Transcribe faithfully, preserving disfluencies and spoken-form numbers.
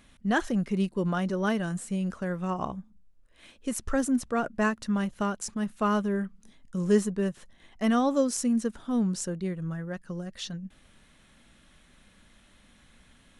Nothing could equal my delight on seeing Clerval. His presence brought back to my thoughts my father, Elizabeth, and all those scenes of home so dear to my recollection.